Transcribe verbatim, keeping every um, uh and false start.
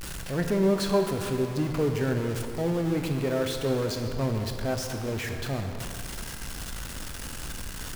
Everything looks hopeful for the depot journey if only we can get our stores and ponies past the glacier tunnel.